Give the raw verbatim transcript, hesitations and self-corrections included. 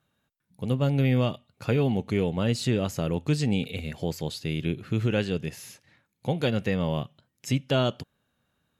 この番組は火曜木曜毎週朝ろくじに、えー、放送している夫婦ラジオです。今回のテーマはツイッターと